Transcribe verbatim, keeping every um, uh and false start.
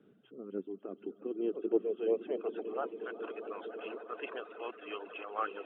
rezultatów. Zgodnie z zobowiązającymi procedurami dyrektor Biedronski natychmiast podjął działania